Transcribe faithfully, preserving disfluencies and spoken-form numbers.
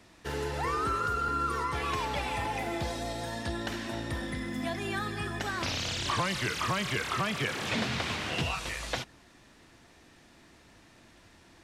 Crank it, crank it, crank it.